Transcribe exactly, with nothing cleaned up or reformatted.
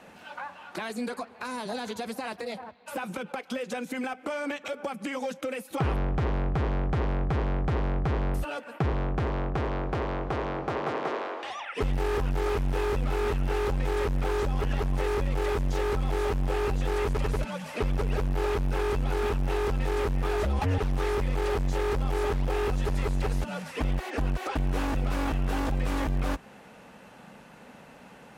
La résine de quoi? Ah là là, j'ai déjà vu ça à la télé. Ça veut pas que les jeunes fument la peur, mais eux boivent du rouge tous les soirs. Salope.